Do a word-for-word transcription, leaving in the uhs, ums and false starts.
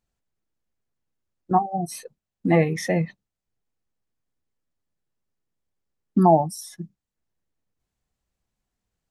Nossa, é, isso é. Nossa.